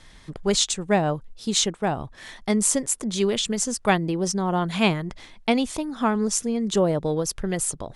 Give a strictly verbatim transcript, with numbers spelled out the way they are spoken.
wished to row, he should row, and since the Jewish Missus Grundy was not on hand, anything harmlessly enjoyable was permissible.